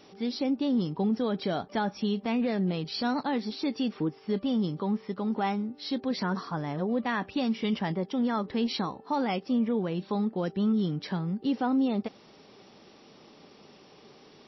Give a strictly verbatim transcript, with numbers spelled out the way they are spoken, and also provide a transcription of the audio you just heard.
资深电影工作者，早期担任美商二十世纪福斯电影公司公关，是不少好莱坞大片宣传的重要推手。后来进入微风国宾影城，一方面